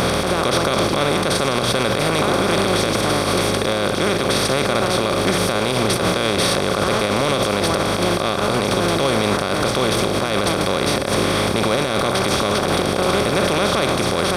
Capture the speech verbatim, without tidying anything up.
Koska mä olen itse sanonut sen, että ihan niin kuin yrityksen, yrityksessä ei kannattaisi olla yhtään ihmistä töissä, joka tekee monotonista äh, niin kuin toimintaa, jotka toistuu päivästä toiseen. Niin kuin enää kaksikymmentä kaksikymmentäluvulla. Et ne tulee kaikki pois.